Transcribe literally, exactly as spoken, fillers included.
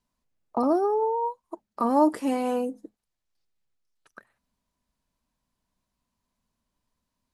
哦，OK，